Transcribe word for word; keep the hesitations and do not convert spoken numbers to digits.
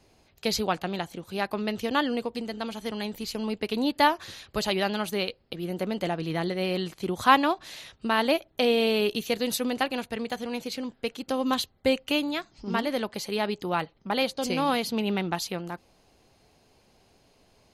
que es igual también la cirugía convencional, lo único que intentamos hacer una incisión muy pequeñita, pues ayudándonos de, evidentemente, la habilidad del cirujano, ¿vale? Eh, y cierto instrumental que nos permite hacer una incisión un poquito más pequeña, ¿vale? Uh-huh. De lo que sería habitual, ¿vale? Esto sí. no es mínima invasión, ¿de acuerdo?